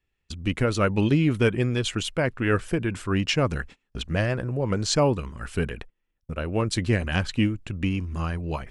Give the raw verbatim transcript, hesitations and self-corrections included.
because I believe that in this respect we are fitted for each other, as man and woman seldom are fitted, that I once again ask you to be my wife.